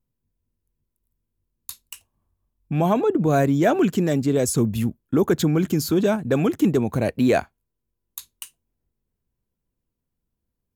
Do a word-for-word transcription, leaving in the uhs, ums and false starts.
Muhammadu Buhari ya mulki Najeriya sau biyu, lokacin mulkin soja da mulkin dimokuraɗiyya.